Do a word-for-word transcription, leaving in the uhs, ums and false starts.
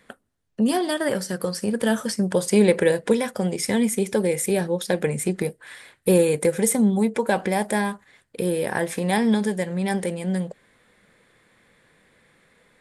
Ni hablar de, o sea, conseguir trabajo es imposible, pero después las condiciones y esto que decías vos al principio, eh, te ofrecen muy poca plata, eh, al final no te terminan teniendo en